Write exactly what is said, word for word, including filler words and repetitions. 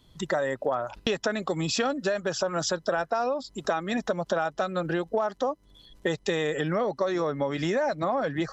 adecuada. Y están en comisión, ya empezaron a ser tratados y también estamos tratando en Río Cuarto este, el nuevo código de movilidad, ¿no? El viejo